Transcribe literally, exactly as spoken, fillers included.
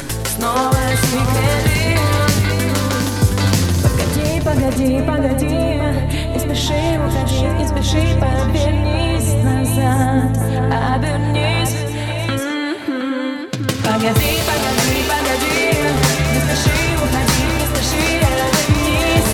снова сигнали. Погоди, погоди, погоди, не спеши уходить, не спеши, повернись назад, обернись. Погоди, погоди, погоди, не спеши уходить, не спеши, обернись.